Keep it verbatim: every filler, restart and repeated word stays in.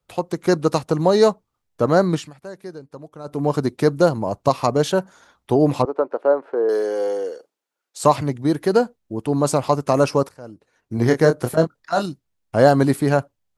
تحط الكبده تحت الميه. تمام، مش محتاجه كده، انت ممكن هتقوم واخد الكبده مقطعها يا باشا، تقوم حاططها انت فاهم في صحن كبير كده، وتقوم مثلا حاطط عليها شويه خل، ان هي كده انت فاهم الخل هيعمل ايه فيها.